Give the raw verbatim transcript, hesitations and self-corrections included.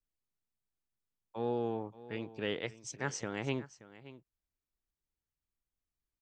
Oh, increíble. Esa canción es increíble.